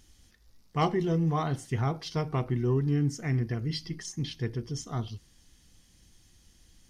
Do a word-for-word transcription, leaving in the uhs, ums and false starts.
Babylon war als die Hauptstadt Babyloniens eine der wichtigsten Städte des Adels.